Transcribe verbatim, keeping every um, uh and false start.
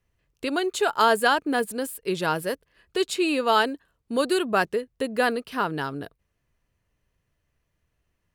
تِمَن چھُ آزاد نژنَس اِجازت تہٕ چھُ یِوان موٚدُر بتہٕ تہٕ گنہٕ کھٮ۪اناونہٕ۔